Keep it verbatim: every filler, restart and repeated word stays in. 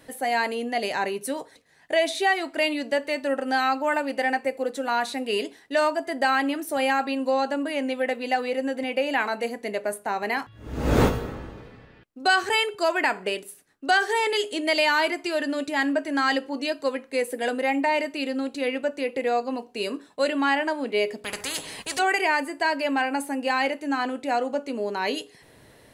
സയാനി ഇന്നലെ അറിയിച്ചു. Russia Ukraine യുദ്ധത്തെ തുടർന്ന് ആഗോള വിതരണത്തെക്കുറിച്ചുള്ള ആശങ്കയിൽ ലോകത്ത് ധാന്യം, സോയാബീൻ, ഗോതമ്പ് എന്നിവയുടെ വില ഉയരുന്നതിനിടയിലാണ് അദ്ദേഹത്തിന്റെ പ്രസ്താവന. Bahrain Covid updates. ബഹ്റൈനിൽ ഇന്നലെ ആയിരത്തി ഒരുന്നൂറ്റി അൻപത്തിനാല് പുതിയ കോവിഡ് കേസുകളും രണ്ടായിരത്തി ഇരുന്നൂറ്റി എഴുപത്തിയെട്ട് രോഗമുക്തിയും ഒരു മരണവും രേഖപ്പെടുത്തി. ഇതോടെ രാജ്യത്താകെ മരണസംഖ്യ ആയിരത്തി നാനൂറ്റി അറുപത്തി മൂന്നായി.